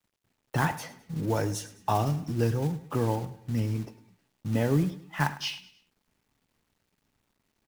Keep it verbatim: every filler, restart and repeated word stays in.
That was a little girl named Mary Hatch.